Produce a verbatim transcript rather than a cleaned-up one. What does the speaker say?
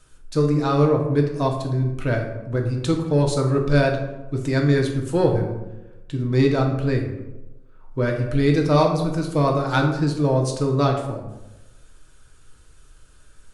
till the hour of mid-afternoon prayer, when he took horse and repaired with the emirs before him to the Maidan plain, where he played at arms with his father and his lords till nightfall.